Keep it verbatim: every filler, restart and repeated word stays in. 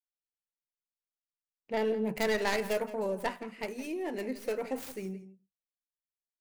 لا، المكان اللي عايزة أروحه زحمة حقيقي، أنا نفسي أروح الصين.